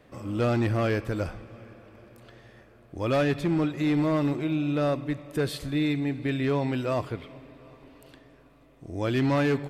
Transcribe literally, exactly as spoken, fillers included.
لا نهاية له. ولا يتم الإيمان إلا بالتسليم باليوم الآخر ولما يكون